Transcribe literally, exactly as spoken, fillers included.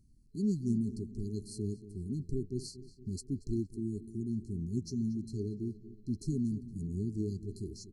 Any unit of product sold for any purpose must be paid for according to a merchant utility determined in all the application.